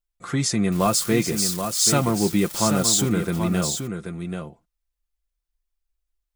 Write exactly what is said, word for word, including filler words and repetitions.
Increasing in Las Vegas, summer will be upon us sooner than we know.